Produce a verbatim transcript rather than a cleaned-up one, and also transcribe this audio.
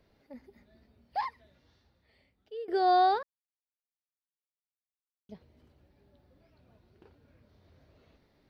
কি গো